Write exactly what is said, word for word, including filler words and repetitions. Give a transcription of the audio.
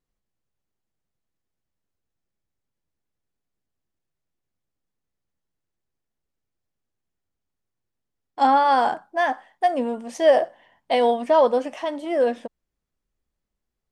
啊，那那你们不是，哎，我不知道，我都是看剧的时候。